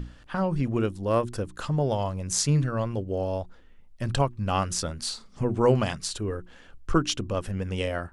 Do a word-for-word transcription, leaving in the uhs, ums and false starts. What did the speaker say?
How he would have loved to have come along and seen her on the wall and talked nonsense, or romance to her, perched above him in the air.